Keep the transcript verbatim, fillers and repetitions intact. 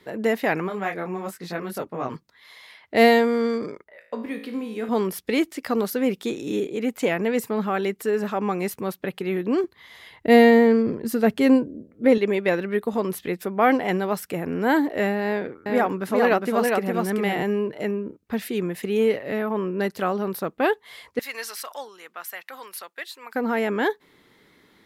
Det fjerner man hver gang man vasker seg med såpe og vann. Um, å bruke mye håndsprit kan også virke irriterende hvis man har, litt, har mange små sprekker i huden. Um, så det er ikke veldig mye bedre å bruke håndsprit for barn enn å vaske hendene. Uh, vi anbefaler, vi anbefaler at de vasker, at de vasker hendene med en, en parfymefri, uh, hånd, nøytral håndsåpe. Det finnes også oljebaserte håndsåper som man kan ha hjemme.